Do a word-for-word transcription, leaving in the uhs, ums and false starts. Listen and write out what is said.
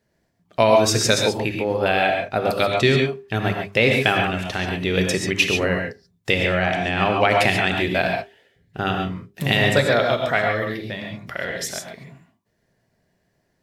all the successful people that I look up to, and I'm like, they found enough time to do it to reach to where they are at now. Why can't I do that? Um, and it's like a, a priority thing, priority setting.